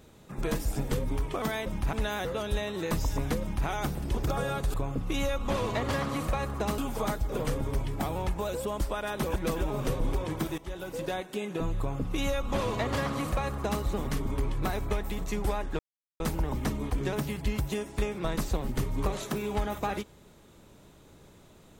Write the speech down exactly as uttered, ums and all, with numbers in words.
Person, but right now don't let listen. Ha, put on your come, be a boy. Energy factor, two factor. I want boys one parallel low. We go the yellow to that kingdom come. Be a boy. Energy five thousand. My body to what low. No, tell the D J play my song, cause we wanna party.